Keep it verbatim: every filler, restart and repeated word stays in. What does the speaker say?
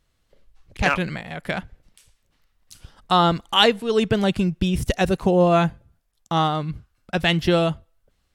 Captain yeah. America. Um, I've really been liking Beast as a core um, Avenger.